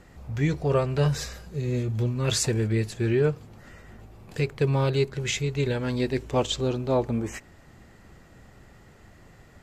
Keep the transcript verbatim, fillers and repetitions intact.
Büyük oranda e, bunlar sebebiyet veriyor. Pek de maliyetli bir şey değil. Hemen yedek parçalarını da aldım.